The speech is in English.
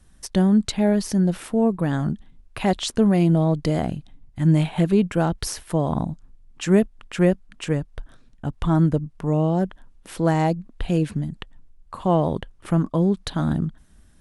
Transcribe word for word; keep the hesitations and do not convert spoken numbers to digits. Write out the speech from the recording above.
Stone terrace in the foreground catch the rain all day, and the heavy drops fall, drip, drip, drip, upon the broad flagged pavement, called from old time